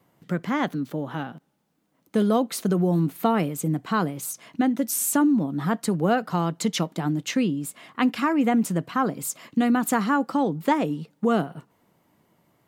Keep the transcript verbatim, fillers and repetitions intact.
prepare them for her. The logs for the warm fires in the palace meant that someone had to work hard to chop down the trees and carry them to the palace, no matter how cold they were.